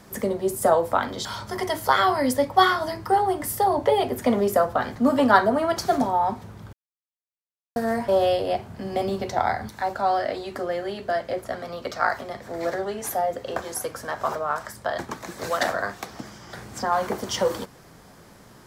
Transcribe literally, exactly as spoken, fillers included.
It's gonna be so fun. Just look at the flowers, like wow, they're growing so big. It's gonna be so fun. Moving on, then we went to the mall. A mini guitar. I call it a ukulele, but it's a mini guitar, and it literally says ages six and up on the box, but whatever. It's not like it's a choky.